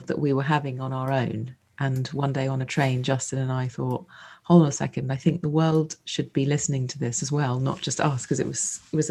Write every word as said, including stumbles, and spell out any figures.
that we were having on our own. And one day on a train, Justin and I thought, hold on a second, I think the world should be listening to this as well, not just us, because it was it was